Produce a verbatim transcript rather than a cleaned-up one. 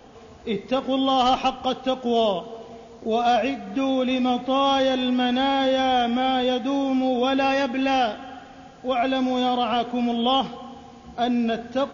اتقوا الله حق التقوى وأعدوا لمطايا المنايا ما يدوم ولا يبلى، واعلموا يا رعاكم الله أن التقوى